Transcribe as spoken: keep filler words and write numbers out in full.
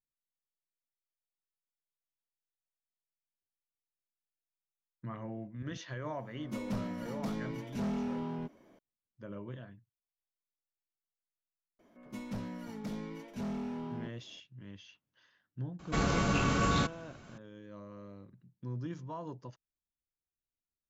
ما هو مش هيقع بعيد، هو هيقع جنب ايدك شوية. ده لو وقع يعني. ماشي ماشي. ممكن برضه آه، نضيف بعض التفاصيل